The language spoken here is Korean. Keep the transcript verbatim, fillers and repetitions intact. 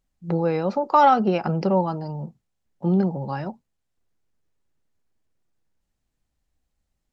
뭐예요? 손가락이 안 들어가는, 없는 건가요?